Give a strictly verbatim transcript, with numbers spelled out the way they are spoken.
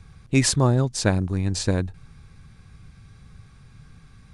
He smiled sadly and said,